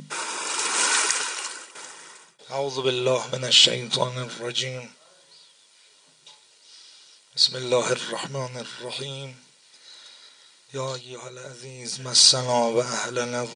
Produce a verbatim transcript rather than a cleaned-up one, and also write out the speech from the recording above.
أعوذ بالله من الشيطان الرجيم. بسم الله الرحمن الرحيم. يا أيها العزيز مسنا وأهلنا